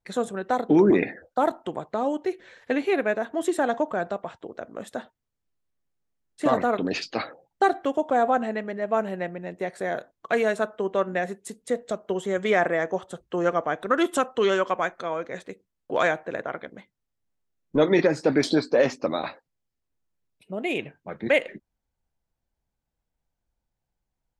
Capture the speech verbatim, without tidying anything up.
Se on semmoinen tarttuva, tarttuva tauti. Eli hirveätä. Mun sisällä koko ajan tapahtuu tämmöistä. Tarttumista. Tar- tarttuu koko ajan vanheneminen, vanheneminen, tiedätkö, ja ai ai sattuu tonne, ja sitten sit, sit sattuu siihen viereen, ja kohta sattuu joka paikka. No nyt sattuu jo joka paikka oikeasti, kun ajattelee tarkemmin. No miten sitä pystyy sitten estämään? No niin. Me...